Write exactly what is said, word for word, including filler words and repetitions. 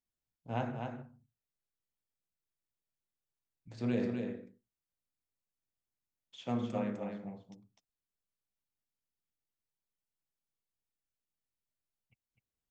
ها ها، بتقول ايه؟ بتقول ايه؟ شنطة، ايوه ايوه مظبوط.